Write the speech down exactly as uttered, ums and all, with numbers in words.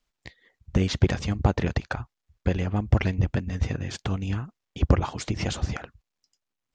De inspiración patriótica, peleaban por la independencia de Estonia y por la justicia social.